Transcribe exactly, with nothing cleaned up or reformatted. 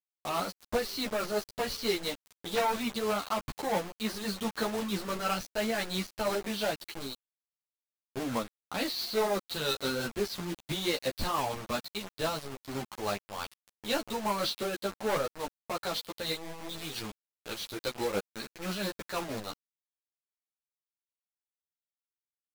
А, спасибо за спасение. Я увидела обком и звезду коммунизма на расстоянии и стала бежать к ней. Woman, I thought uh, this would be a town, but it doesn't look like one. Я думала, что это город, но пока что-то я не, не вижу, что это город. Неужели это коммуна?